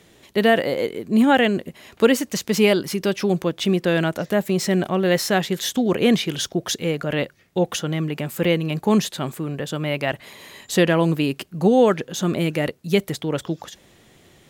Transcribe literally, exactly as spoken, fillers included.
Det där, ni har en på det sättet speciell situation på Kimitoön att, att där finns en alldeles särskilt stor enskild skogsägare också, nämligen föreningen Konstsamfundet som äger Södra Långvik gård, som äger jättestora skogs